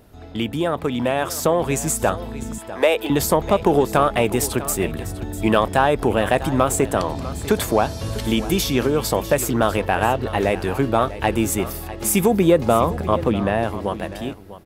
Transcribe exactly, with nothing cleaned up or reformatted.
Les billets en polymère sont résistants, mais ils ne sont pas pour autant indestructibles. Une entaille pourrait rapidement s'étendre. Toutefois, les déchirures sont facilement réparables à l'aide de rubans adhésifs. Si vos billets de banque, en polymère ou en papier,